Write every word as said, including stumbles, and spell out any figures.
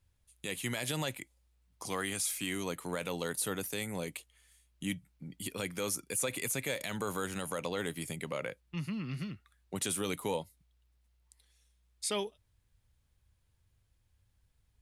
Yeah, can you imagine like Glorious Few, like Red Alert sort of thing? Like you, like those. It's like it's like an Ember version of Red Alert if you think about it, mm-hmm, mm-hmm. which is really cool. So